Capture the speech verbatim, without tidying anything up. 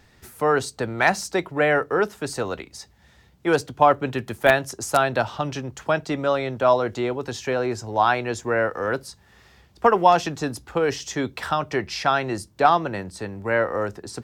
First domestic rare earth facilities. U S Department of Defense signed a one hundred twenty million dollars deal with Australia's Lynas Rare Earths. It's part of Washington's push to counter China's dominance in rare earth supply.